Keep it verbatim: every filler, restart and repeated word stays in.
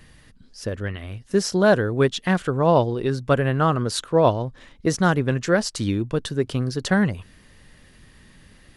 said Renee. "This letter, which, after all, is but an anonymous scrawl, is not even addressed to you, but to the king's attorney."